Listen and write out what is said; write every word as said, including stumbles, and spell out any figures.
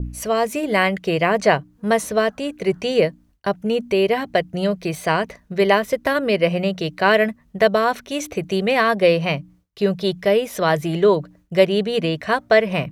Swaziland के राजा, Mswati तृतीय, अपनी तेरह पत्नियों के साथ विलासिता में रहने के कारण दबाव की स्थिति में आ गए हैं, क्योंकि कई स्वाज़ी लोग गरीबी रेखा पर हैं।